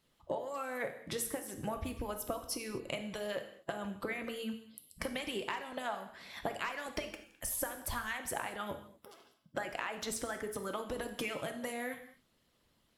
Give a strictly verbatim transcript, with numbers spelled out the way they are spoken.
or just because more people had spoke to in the um, Grammy committee. I don't know. Like, I don't think sometimes I don't, like, I just feel like it's a little bit of guilt in there.